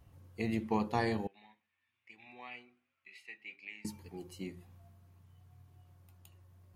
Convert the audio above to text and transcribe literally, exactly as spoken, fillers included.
et du portail roman témoignent de cette église primitive.